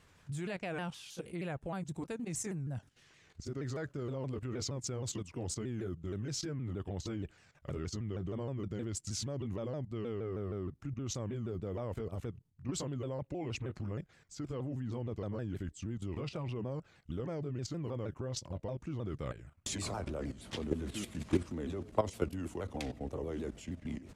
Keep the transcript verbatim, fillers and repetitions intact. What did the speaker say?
du Lac-à-Larche et la Pointe du côté de Messine. C'est exact. Lors de la plus récente séance du Conseil de Messine, le Conseil a adressé une demande d'investissement d'une valeur de euh, plus de deux cent mille dollars. En fait, en fait deux cent mille dollars pour le chemin Poulain. Ces travaux visant notamment à y effectuer du rechargement. Le maire de Messine, Ronald Cross, en parle plus en détail. C'est ça, là. C'est pas de la difficulté, mais là, je pense que ça fait deux fois qu'on, qu'on travaille là-dessus. Puis